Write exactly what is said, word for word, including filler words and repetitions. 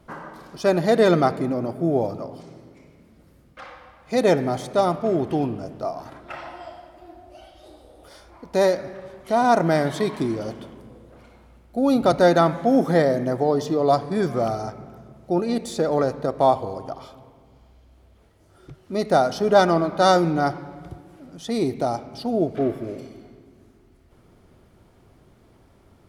Sen hedelmäkin on huono. Hedelmästään puu tunnetaan. Te käärmeen sikiöt, kuinka teidän puheenne voisi olla hyvää, kun itse olette pahoja? Mitä sydän on täynnä, siitä suu puhuu.